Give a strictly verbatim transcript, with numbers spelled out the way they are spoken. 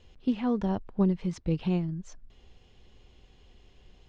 He held up one of his big hands.